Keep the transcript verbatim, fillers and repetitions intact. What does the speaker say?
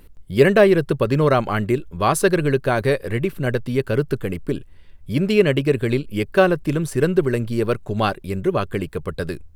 இரண்டாயிரத்து பதினோராம் ஆண்டில் வாசகர்களுக்காக ரெடிஃப் நடத்திய கருத்துக் கணிப்பில், இந்திய நடிகர்களில் எக்காலத்திலும் சிறந்து விளங்கியவர் குமார் என்று வாக்களிக்கப்பட்டது.